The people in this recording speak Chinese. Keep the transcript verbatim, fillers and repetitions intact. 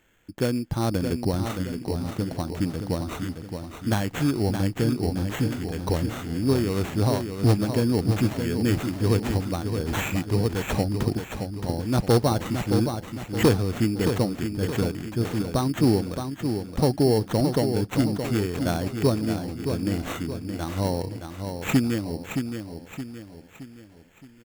跟他人的关系，我们跟环境的关系，乃至我们跟我们自己的关系。因为有的时候，我们跟我们自己的内心就会充满了许多的冲突。哦，那佛法其实最核心的重点在这里，就是帮助我们，帮助我们透过种种的境界来锻炼我们的内心，然后，然后训练我，训练我，训练我，训练我。